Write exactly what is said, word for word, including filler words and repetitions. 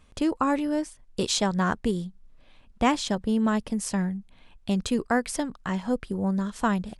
Too arduous it shall not be. That shall be my concern, and too irksome I hope you will not find it.